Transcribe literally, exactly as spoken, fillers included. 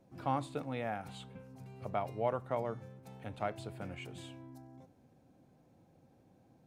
Constantly ask about watercolor and types of finishes.